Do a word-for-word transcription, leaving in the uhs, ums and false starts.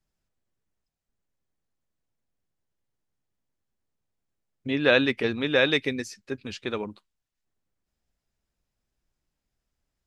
مين اللي قال لك مين اللي قال لك ان الستات مش كده برضه؟